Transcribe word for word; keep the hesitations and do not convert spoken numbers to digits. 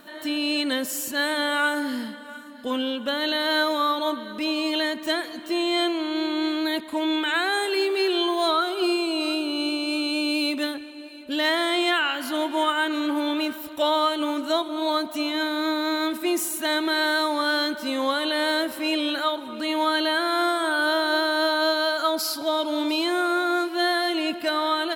تأتين الساعة قل بلى وربي لتأتينكم عالم الغيب لا يعزب عنه مثقال ذرة في السماوات ولا في الأرض ولا أصغر من ذلك ولا